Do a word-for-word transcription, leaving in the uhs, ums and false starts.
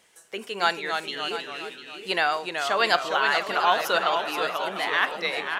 thinking on your feet, you know, you know, showing up live can also help you in the acting.